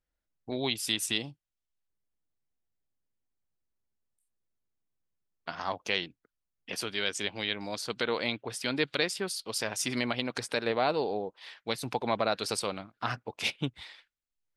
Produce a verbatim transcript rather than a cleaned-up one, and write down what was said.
Uy, sí, sí. Ah, ok. Eso te iba a decir, es muy hermoso, pero en cuestión de precios, o sea, sí me imagino que está elevado o, o es un poco más barato esa zona. Ah, ok.